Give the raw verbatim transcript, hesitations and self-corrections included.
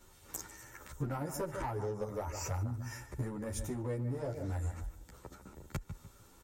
Wnaeth yr haul ddod allan mi wnest ti wenu arna i.